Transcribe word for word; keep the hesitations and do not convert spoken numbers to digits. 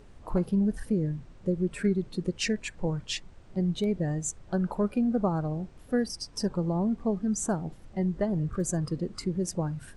Quaking with fear, they retreated to the church porch, and Jabez, uncorking the bottle, first took a long pull himself, and then presented it to his wife.